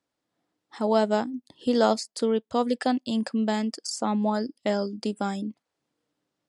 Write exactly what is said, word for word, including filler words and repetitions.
However, he lost to Republican incumbent Samuel L. Devine.